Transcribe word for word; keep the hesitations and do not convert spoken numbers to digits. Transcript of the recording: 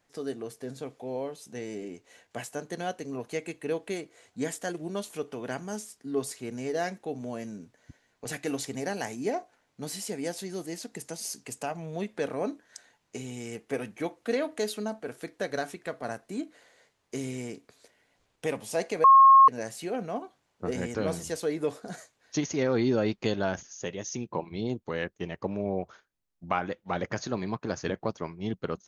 esto de los Tensor Cores, de bastante nueva tecnología que creo que ya hasta algunos fotogramas los generan como en, o sea, que los genera la I A. No sé si habías oído de eso, que estás, que está muy perrón, eh, pero yo creo que es una perfecta gráfica para ti, eh, pero pues hay que ver la generación, ¿no? Eh, Correcto. no sé si has oído. Sí, sí, he oído ahí que la serie cinco mil pues tiene como, vale, vale casi lo mismo que la serie cuatro mil pero